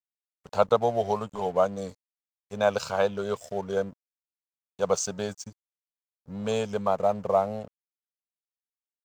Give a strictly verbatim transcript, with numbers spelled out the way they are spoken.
Bothata bo boholo ke hobane ena le kgaello e kgolo ya basebetsi, mme le marangrang